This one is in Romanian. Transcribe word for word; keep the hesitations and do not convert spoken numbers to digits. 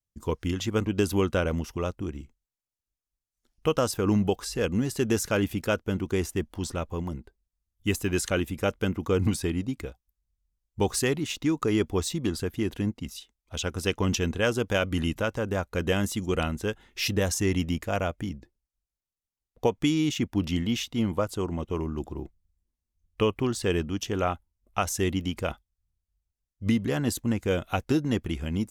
copil și pentru dezvoltarea musculaturii. Tot astfel, un boxer nu este descalificat pentru că este pus la pământ. Este descalificat pentru că nu se ridică. Boxerii știu că e posibil să fie trântiți, așa că se concentrează pe abilitatea de a cădea în siguranță și de a se ridica rapid. Copiii și pugiliștii învață următorul lucru. Totul se reduce la a se ridica. Biblia ne spune că atât neprihăniți